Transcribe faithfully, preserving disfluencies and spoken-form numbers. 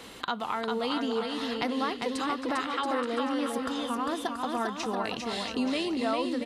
of Our Lady, I'd like to talk about how Our Lady is the cause of our joy. You may know that